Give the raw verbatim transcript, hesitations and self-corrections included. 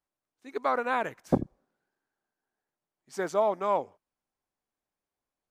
Think about an addict. He says, oh, no.